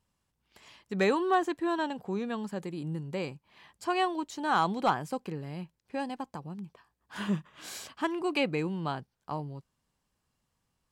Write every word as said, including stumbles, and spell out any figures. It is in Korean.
매운맛을 표현하는 고유명사들이 있는데 청양고추는 아무도 안 썼길래 표현해봤다고 합니다. 한국의 매운맛, 아, 뭐